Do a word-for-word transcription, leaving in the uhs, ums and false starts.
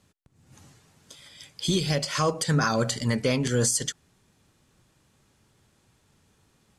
He had helped him out in a dangerous situation.